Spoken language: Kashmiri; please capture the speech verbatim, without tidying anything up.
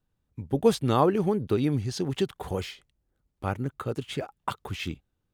بہٕ گوٚوس ناولہِ ہُند دوٚیم حصہٕ وُچھِتھ خوش ۔ پرنہٕ خٲطرٕ چھےٚ اکھ خوشی ۔